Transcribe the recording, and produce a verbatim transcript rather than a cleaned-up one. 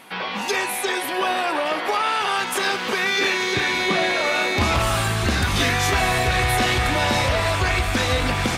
This is where I want to be. This is where I want to be. You try to take my everything,